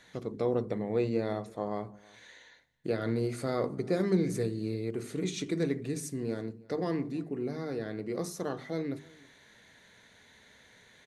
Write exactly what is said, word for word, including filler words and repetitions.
الدورة الدموية. ف يعني فبتعمل زي ريفريش كده للجسم، يعني طبعا دي كلها يعني بيأثر على الحالة النفسية.